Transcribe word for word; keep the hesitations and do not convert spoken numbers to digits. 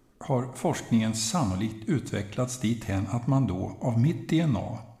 har forskningen sannolikt utvecklats dithän att man då av mitt D N A